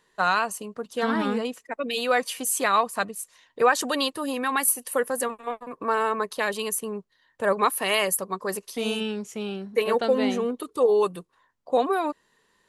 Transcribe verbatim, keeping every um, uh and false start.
tá, assim, porque, ai, Uhum. aí ficava meio artificial, sabe? Eu acho bonito o rímel, mas se tu for fazer uma, uma maquiagem, assim, pra alguma festa, alguma coisa que Sim, sim, tenha eu o também. conjunto todo. Como eu